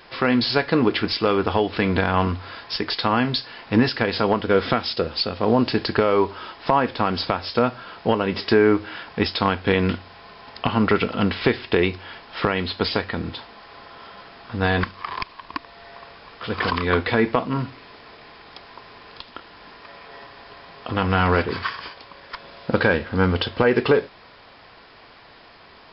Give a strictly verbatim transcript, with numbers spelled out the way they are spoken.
frames a second, which would slow the whole thing down six times. In this case I want to go faster, so if I wanted to go five times faster, all I need to do is type in one hundred fifty frames per second and then click on the OK button, and I'm now ready. Okay, remember to play the clip.